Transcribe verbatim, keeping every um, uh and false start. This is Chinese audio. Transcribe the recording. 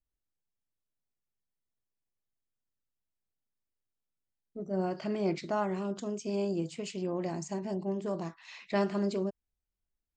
是的，他们也知道，然后中间也确实有两三份工作吧，然后他们就问